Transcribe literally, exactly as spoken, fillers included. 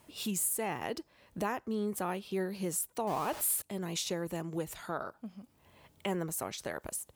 he said, that means I hear his thoughts and I share them with her mm-hmm. and the massage therapist.